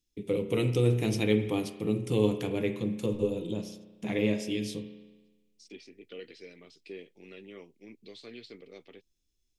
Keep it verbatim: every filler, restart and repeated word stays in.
pero pronto descansaré en paz, pronto acabaré con todas las tareas y eso. Sí, sí, sí, claro que sí. Además que un año, un- dos años en verdad parece.